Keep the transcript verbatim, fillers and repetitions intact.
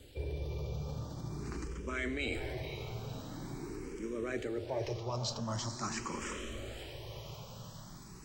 By me. You will write a report at once to Marshal Tashkov.